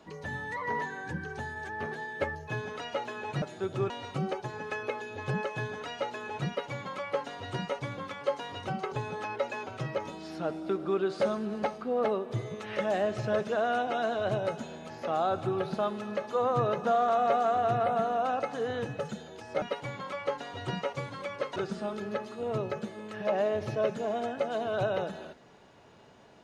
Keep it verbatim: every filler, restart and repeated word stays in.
सतगुर समको है सगा, साधु समको दात। सतगुर समको है सगा,